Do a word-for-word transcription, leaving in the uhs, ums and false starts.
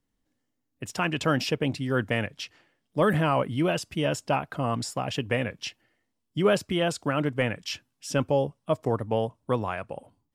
It's time to turn shipping to your advantage. Learn how at usps.com slash advantage. U S P S Ground Advantage. Simple, affordable, reliable.